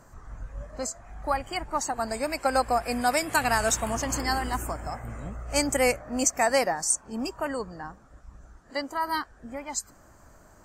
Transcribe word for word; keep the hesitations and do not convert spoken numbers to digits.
Pues cualquier cosa, cuando yo me coloco en noventa grados, como os he enseñado en la foto, uh-huh. entre mis caderas y mi columna, de entrada yo ya estoy